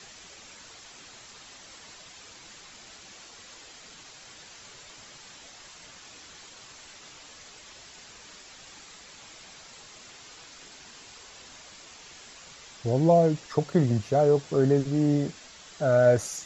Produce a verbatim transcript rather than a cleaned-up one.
Vallahi çok ilginç ya. Yok öyle bir e,